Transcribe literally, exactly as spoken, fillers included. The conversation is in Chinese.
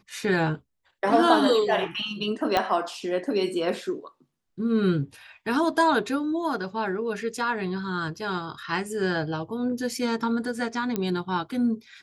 是，然然后放在冰箱里冰一冰，特别好吃，特别解暑。嗯，然后到了周末的话，如果是家人哈，像孩子、老公这些，他们都在家里面的话，更